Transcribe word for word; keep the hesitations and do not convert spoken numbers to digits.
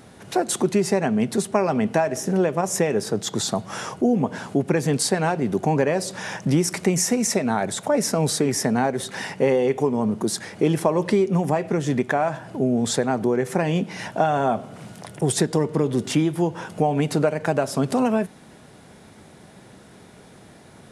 Precisa discutir seriamente. Os parlamentares têm que levar a sério essa discussão. Uma, o presidente do Senado e do Congresso diz que tem seis cenários. Quais são os seis cenários é, econômicos? Ele falou que não vai prejudicar o senador Efraim, ah, o setor produtivo, com o aumento da arrecadação. Então, ela vai...